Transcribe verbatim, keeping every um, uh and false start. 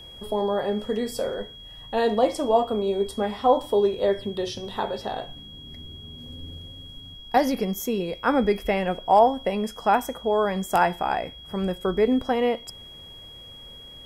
performer and producer, and I'd like to welcome you to my healthfully air-conditioned habitat. As you can see, I'm a big fan of all things classic horror and sci-fi, from the Forbidden Planet